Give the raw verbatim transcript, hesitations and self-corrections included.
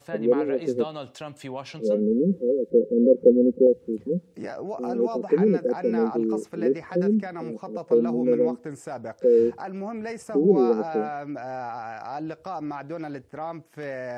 ثاني مع الرئيس دونالد ترامب في واشنطن؟ الواضح أن أن القصف الذي حدث كان مخططا له من وقت سابق. المهم ليس هو اللقاء مع دونالد ترامب في